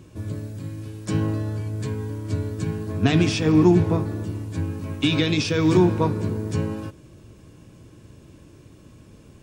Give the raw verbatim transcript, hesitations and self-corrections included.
Nem is Európa, igenis Európa,